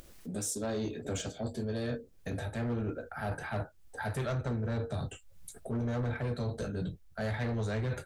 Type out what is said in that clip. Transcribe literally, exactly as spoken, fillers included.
بس بقى ايه، انت مش هتحط مرايه، انت هتعمل هت... هت... هتبقى انت المرايه بتاعته. كل ما يعمل حاجه تقعد تقلده، اي حاجه مزعجه